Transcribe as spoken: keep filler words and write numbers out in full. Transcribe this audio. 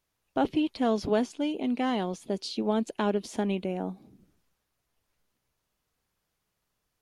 Buffy tells Wesley and Giles that she wants out of Sunnydale.